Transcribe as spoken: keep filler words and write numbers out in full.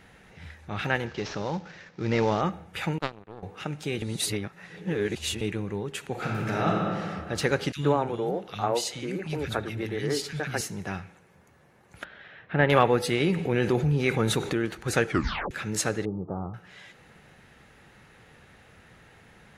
하나님께서 은혜와 평강으로 함께해 주세요. 주의 이름으로 축복합니다. 제가 기도함으로 아홉 시 홍익 가족 예배를 시작하겠습니다. 하나님 아버지, 오늘도 홍익의 권속들을 보살펴 감사드립니다.